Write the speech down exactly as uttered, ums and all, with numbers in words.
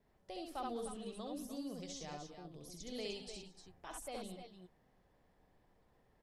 Tem o famoso limãozinho recheado com doce de leite, pastelinho